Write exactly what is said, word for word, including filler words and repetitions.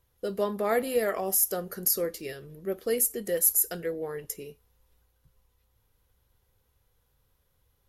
The Bombardier Alstom consortium replaced the discs under warranty.